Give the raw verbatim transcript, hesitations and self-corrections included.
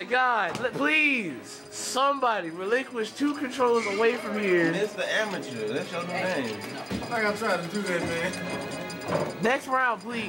God, please, somebody relinquish two controllers away from here. It's the amateur. That's your name. I gotta try to do that, man. Next round, please.